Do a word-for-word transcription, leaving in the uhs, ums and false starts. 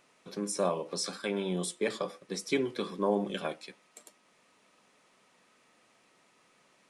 потенциала по сохранению успехов, достигнутых в новом Ираке.